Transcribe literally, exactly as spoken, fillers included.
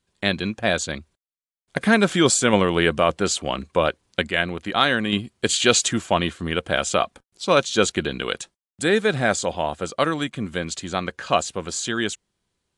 and in passing. I kind of feel similarly about this one, but again, with the irony, it's just too funny for me to pass up. So let's just get into it. David Hasselhoff is utterly convinced he's on the cusp of a serious